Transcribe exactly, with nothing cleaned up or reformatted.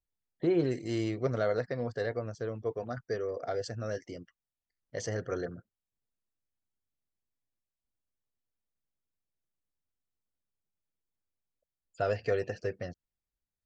Sí, y bueno, la verdad es que me gustaría conocer un poco más, pero a veces no del tiempo. Ese es el problema. Sabes que ahorita estoy pensando.